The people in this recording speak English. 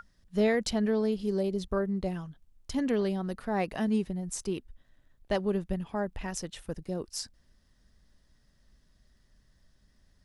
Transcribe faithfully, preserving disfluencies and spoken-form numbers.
There tenderly he laid his burden down, tenderly on the crag uneven and steep, that would have been hard passage for the goats.